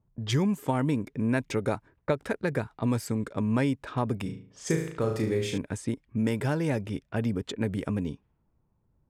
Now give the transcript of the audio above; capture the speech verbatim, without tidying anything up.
ꯓꯨꯝ farming ꯅꯠꯇ꯭ꯔꯒ ꯀꯛꯊꯠꯂꯒ ꯑꯃꯁꯨꯡ ꯃꯩ ꯊꯥꯕꯒꯤ ꯁꯤꯗ ꯀꯜꯇꯤꯚꯦꯁꯟ ꯑꯁꯤ ꯃꯦꯘꯥꯂꯌꯥꯒꯤ ꯑꯔꯤꯕ ꯆꯠꯅꯕꯤ ꯑꯃꯅꯤ꯫